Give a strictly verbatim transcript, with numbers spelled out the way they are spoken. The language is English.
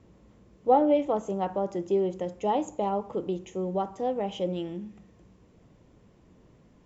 one way for Singapore to deal with the dry spell could be through water rationing